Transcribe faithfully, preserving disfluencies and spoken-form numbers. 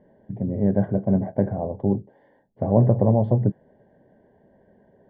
لكن هي داخلة فأنا محتاجها على طول. فهو أنت طالما وصلت